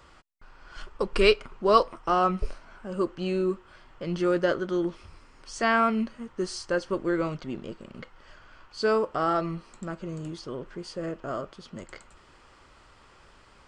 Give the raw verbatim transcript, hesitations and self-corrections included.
Okay, well, um, I hope you enjoyed that little sound. This that's what we're going to be making. So, um, I'm not going to use the little preset. I'll just make